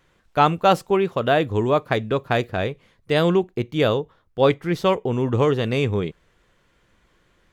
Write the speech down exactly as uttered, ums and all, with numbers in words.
কাম-কাজ কৰি সদায় ঘৰুৱা খাদ্য খাই খাই তেওঁলোক এতিয়াও পঁয়ত্ৰিশৰ অনূৰ্ধ্বৰ যেনেই হৈ